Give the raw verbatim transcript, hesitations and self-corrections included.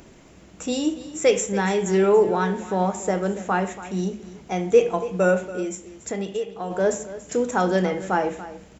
T six nine zero one four seven five P and date of birth is twenty eight August two thousand and five